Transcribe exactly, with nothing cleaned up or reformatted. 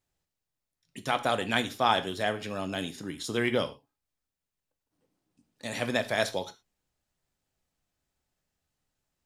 He topped out at ninety-five. It was averaging around ninety-three. So there you go. And having that fastball.